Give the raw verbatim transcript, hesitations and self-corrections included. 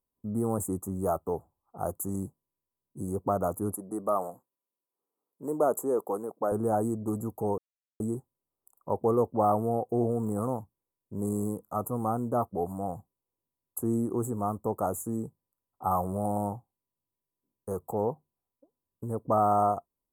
bí wọ́n ṣe ti yàtọ̀ àti ìyípadà tí ó ti dé bá wọn. Nígbà tí ẹ̀kọ́ nípa ilé ayé dojúkọ ayé, ọ̀pọ̀lọpọ̀ àwọn ohun mìíràn ni a tún máa ń dàpọ̀ mọ́, tí ó sì máa ń tọ́ka sí àwọn ẹ̀kọ́ nípa